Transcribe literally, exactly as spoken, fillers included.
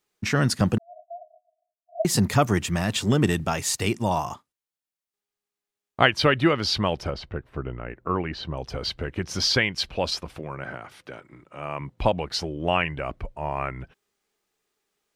Insurance company. Price and coverage match limited by state law. All right, so I do have a smell test pick for tonight, early smell test pick. It's the Saints plus the four and a half, Denton. Um, Publix lined up on